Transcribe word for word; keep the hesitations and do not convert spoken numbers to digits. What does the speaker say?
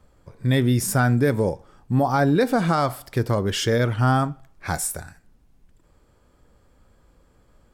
نویسنده و مؤلف هفت کتاب شعر هم هستند.